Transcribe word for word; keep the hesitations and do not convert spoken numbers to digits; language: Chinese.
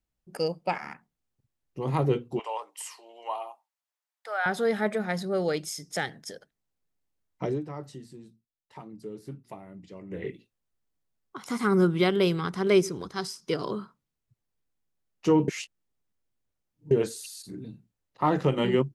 个吧。然后它的骨头很粗吗？对啊，所以他就还是会维持站着。还是它其实躺着是反而比较累？啊，他躺着比较累吗？他累什么？他死掉了。就确实，它可能嗯，原